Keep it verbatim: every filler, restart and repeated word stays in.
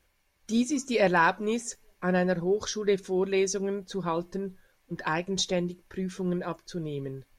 Dies ist die Erlaubnis, an einer Hochschule Vorlesungen zu halten und eigenständig Prüfungen abzunehmen.